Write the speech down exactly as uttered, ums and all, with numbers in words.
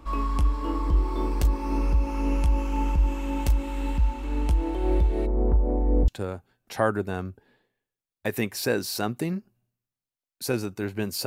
To charter them, I think says something, says that there's been some